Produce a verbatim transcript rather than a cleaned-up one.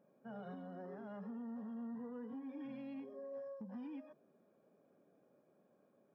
आया हूँ वही गीत